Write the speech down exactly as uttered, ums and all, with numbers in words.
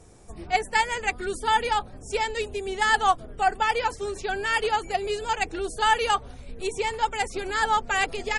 Está en el reclusorio siendo intimidado por varios funcionarios del mismo reclusorio y siendo presionado para que ya